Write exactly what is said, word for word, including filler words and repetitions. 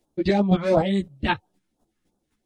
جمع عدة